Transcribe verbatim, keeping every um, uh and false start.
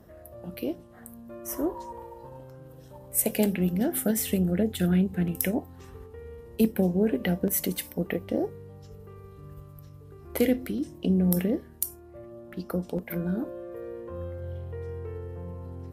Okay, so second ring first ring oda join பண்ணிட்டோம். இப்போ ஒரு double stitch போட்டுட்டு திருப்பி இன்னொரு picot போட்டுறலாம்.